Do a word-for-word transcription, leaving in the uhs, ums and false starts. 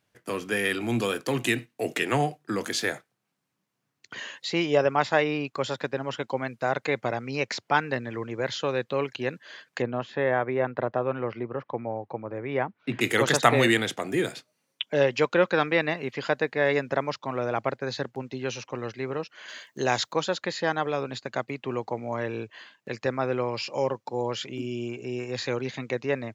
del mundo de Tolkien, o que no, lo que sea. Sí, y además hay cosas que tenemos que comentar que para mí expanden el universo de Tolkien que no se habían tratado en los libros como, como debía. Y que creo que Cosas están muy que bien expandidas. eh, yo creo que también, ¿eh? Y fíjate que ahí entramos con lo de la parte de ser puntillosos con los libros. Las cosas que se han hablado en este capítulo, como el, el tema de los orcos y, y ese origen que tiene,